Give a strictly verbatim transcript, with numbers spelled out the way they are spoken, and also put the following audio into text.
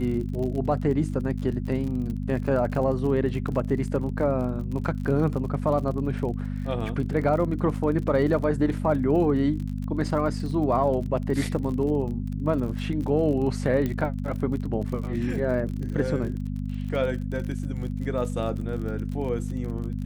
o, o baterista, né, que ele tem, tem aquela, aquela zoeira de que o baterista nunca, nunca canta, nunca fala nada no show. Uhum. Tipo, entregaram o microfone pra ele, a voz dele falhou, e aí começaram a se zoar, o baterista mandou, mano, xingou o Sérgio, cara, foi muito bom, foi é, impressionante. É, cara, deve ter sido muito engraçado, né, velho? Pô, assim,